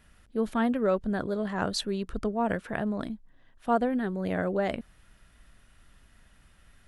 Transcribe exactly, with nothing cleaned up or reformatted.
You'll find a rope in that little house where you put the water for Emily. Father and Emily are away.